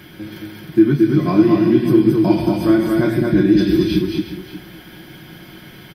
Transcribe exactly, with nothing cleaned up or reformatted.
Det wissen wir alle, mit so achtundzwanzig Kassen per Licht.